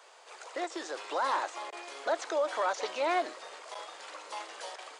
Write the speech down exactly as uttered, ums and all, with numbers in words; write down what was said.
This is a blast. Let's go across again.